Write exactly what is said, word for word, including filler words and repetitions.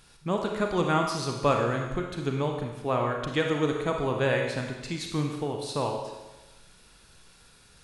Melt a couple of ounces of butter and put to the milk and flour together with a couple of eggs and a teaspoonful of salt.